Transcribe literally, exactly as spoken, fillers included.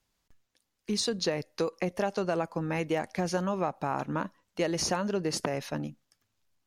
Il soggetto è tratto dalla commedia "Casanova a Parma" di Alessandro De Stefani.